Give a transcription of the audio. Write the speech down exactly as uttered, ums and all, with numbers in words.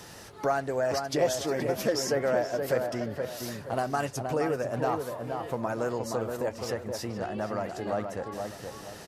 Brando-esque gesturing with his cigarette at fifteen, and I managed to play with it enough for my little sort of thirty second scene that I never actually liked it.